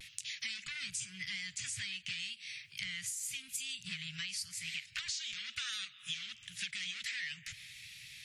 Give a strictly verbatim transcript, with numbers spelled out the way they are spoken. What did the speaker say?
係公元前誒七世紀誒先知耶利米所寫嘅。當時猶大猶這個猶太人